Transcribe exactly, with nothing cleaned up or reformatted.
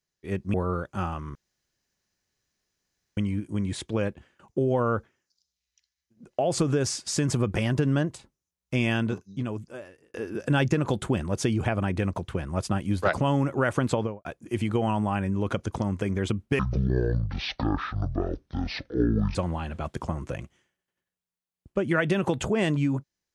it more um, when you when you split, or also this sense of abandonment and, you know, uh, an identical twin. Let's say you have an identical twin. Let's not use the right. clone reference, although if you go online and look up the clone thing, there's a big long discussion about this always online about the clone thing. But your identical twin, you